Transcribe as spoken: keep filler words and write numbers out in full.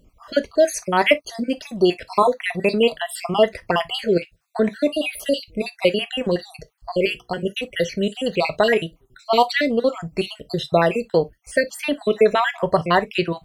खुद को स्मारक चिन्ह की देखभाल करने में असमर्थ पाते हुए उन्होंने इसे अपने करीबी मुरीद और एक अमीर कश्मीरी व्यापारी ख्वाजा नूरुद्दीन उजबारी को सबसे मूल्यवान उपहार के रूप